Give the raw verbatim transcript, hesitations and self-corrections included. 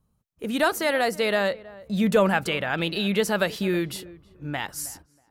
If you don't standardize data, you don't have data. I mean, you just have a huge mess.